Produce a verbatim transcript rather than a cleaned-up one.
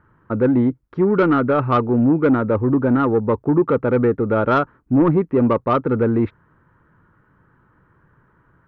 ಅದಲ್ಲಿ ಕಿವುಡನಾದ ಹಾಗೂ ಮೂಗನಾದ ಹುಡುಗನ ಒಬ್ಬ ಕುಡುಕ ತರಬೇತುದಾರ ಮೋಹಿತ್ ಎಂಬ ಪಾತ್ರದಲ್ಲಿ